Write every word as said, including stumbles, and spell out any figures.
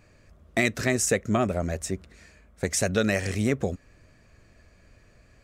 intrinsèquement dramatique. Fait que ça donnait rien pour moi.